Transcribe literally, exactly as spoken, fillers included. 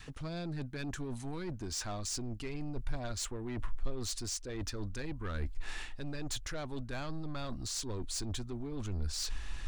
The plan had been to avoid this house and gain the pass where we proposed to stay till daybreak, and then to travel down the mountain slopes into the wilderness.